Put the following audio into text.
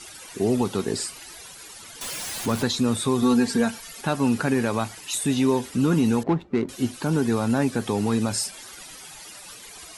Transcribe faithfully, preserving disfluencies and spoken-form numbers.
大事です。私の想像ですが、多分彼らは羊を野に残していったのではないかと思います。